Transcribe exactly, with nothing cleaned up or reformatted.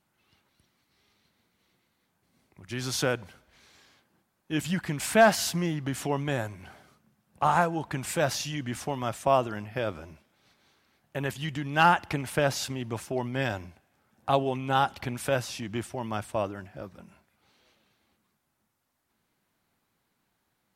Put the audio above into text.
Well, Jesus said, if you confess me before men, I will confess you before my Father in heaven. And if you do not confess me before men, I will not confess you before my Father in heaven.